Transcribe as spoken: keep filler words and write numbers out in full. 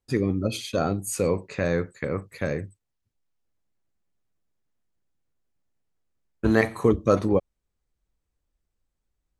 Seconda chance, ok, ok, ok. Non è colpa tua.